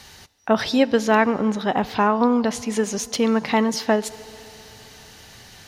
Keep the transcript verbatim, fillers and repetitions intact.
Auch hier besagen unsere Erfahrungen, dass diese Systeme keinesfalls